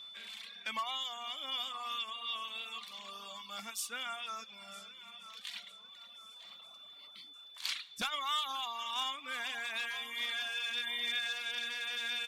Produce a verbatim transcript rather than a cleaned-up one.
امام حسن تمام